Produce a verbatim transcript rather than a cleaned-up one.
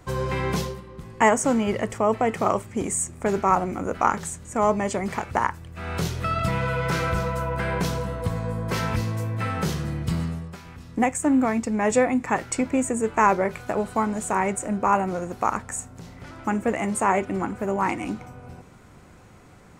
I also need a twelve by twelve piece for the bottom of the box, so I'll measure and cut that. Next, I'm going to measure and cut two pieces of fabric that will form the sides and bottom of the box, one for the inside and one for the lining.